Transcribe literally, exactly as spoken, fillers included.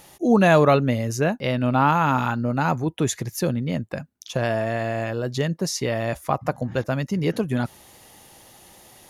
un euro al mese e non ha, non ha avuto iscrizioni, niente. Cioè la gente si è fatta completamente indietro di una